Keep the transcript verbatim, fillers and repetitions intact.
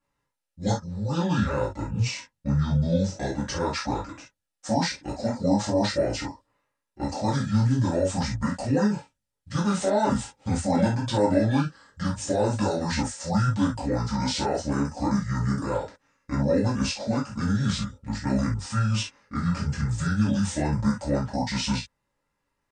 What really happens when you move up a tax bracket? First, a quick word from our sponsor. A credit union that offers Bitcoin? Give me five! For a limited time only, get five dollars of free Bitcoin through the Southland Credit Union app. Enrollment is quick and easy. There's no hidden fees, and you can conveniently fund Bitcoin purchases